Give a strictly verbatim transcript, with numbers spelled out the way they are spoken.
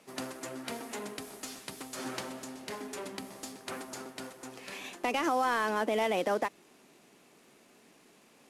大家好啊！我哋咧嚟到第